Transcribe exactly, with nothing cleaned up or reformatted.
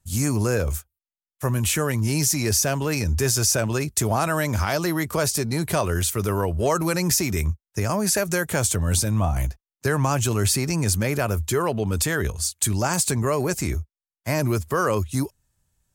you live. From ensuring easy assembly and disassembly to honoring highly requested new colors for their award-winning seating, they always have their customers in mind. Their modular seating is made out of durable materials to last and grow with you. And with Burrow, you